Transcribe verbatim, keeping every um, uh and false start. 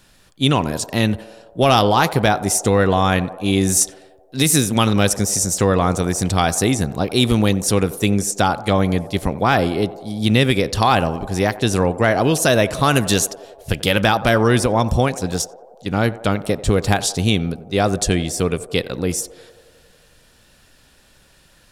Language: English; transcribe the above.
in on it. And what I like about this storyline is this is one of the most consistent storylines of this entire season. Like, even when sort of things start going a different way, it, you never get tired of it because the actors are all great. I will say they kind of just forget about Behrooz at one point, so just, you know, don't get too attached to him. But the other two, you sort of get at least